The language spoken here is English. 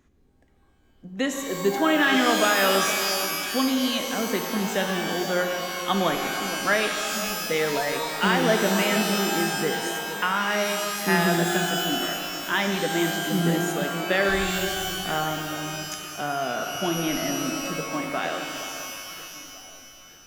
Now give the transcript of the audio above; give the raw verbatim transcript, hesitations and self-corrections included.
This, the twenty-nine-year-old bios, twenty, I would say twenty-seven and older, I'm like, right? They're like, I like a man who is this. I have a sense of humor. I need a man to do this. Like, very um, uh, poignant and to the point bios.